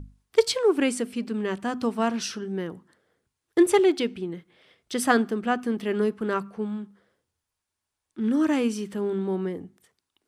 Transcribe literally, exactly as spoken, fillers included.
De ce nu vrei să fii dumneata tovarășul meu? Înțelege bine ce s-a întâmplat între noi până acum." Nora ezită un moment.